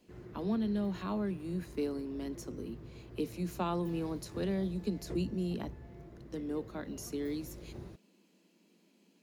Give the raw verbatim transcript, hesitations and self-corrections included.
I want to know, how are you feeling mentally? If you follow me on Twitter, you can tweet me at the Milk Carton Series.